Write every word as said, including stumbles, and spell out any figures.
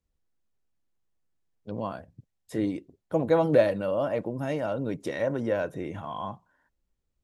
Đúng rồi. Thì có một cái vấn đề nữa em cũng thấy ở người trẻ bây giờ thì họ